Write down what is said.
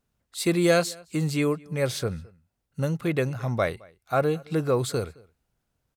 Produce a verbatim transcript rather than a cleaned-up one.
serious injured नेर्सोन नों फैदों हामबाय आरो लोगोआव सोर